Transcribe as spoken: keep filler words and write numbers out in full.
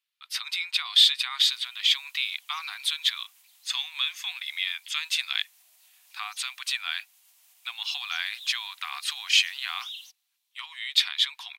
曾经叫释迦世尊的兄弟阿难尊者从门缝里面钻进来，他钻不进来，那么后来就打坐悬崖，由于产生恐